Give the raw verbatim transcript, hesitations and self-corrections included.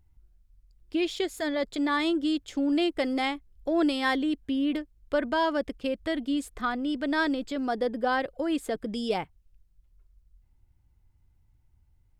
किश संरचनाएं गी छूह्‌ने कन्नै होने आह्‌ली पीड़ प्रभावत खेतर गी स्थानी बनाने च मददगार होई सकदी ऐ।